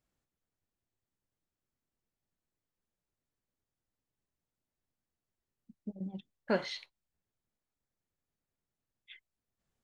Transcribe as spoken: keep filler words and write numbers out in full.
Pois.